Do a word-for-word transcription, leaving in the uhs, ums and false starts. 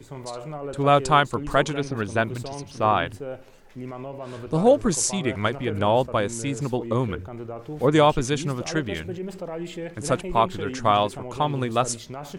to allow time for prejudice and resentment to subside. The whole proceeding might be annulled by a seasonable omen, or the opposition of a tribune, and such popular trials were commonly less